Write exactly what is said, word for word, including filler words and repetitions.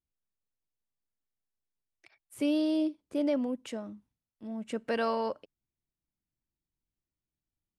Sí, tiene mucho, mucho, pero